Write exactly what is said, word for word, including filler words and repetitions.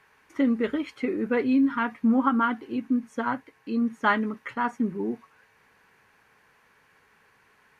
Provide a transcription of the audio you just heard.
Die ersten Berichte über ihn hat Muhammad ibn Sa'd in seinem Klassenbuch